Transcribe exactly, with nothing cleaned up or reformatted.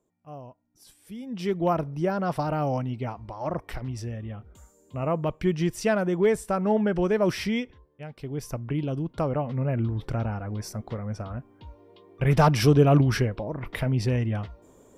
Oh, Sfinge guardiana faraonica. Porca miseria. Una roba più egiziana di questa non me poteva uscire. E anche questa brilla tutta, però non è l'ultra rara questa ancora, mi sa, eh. Retaggio della luce. Porca miseria.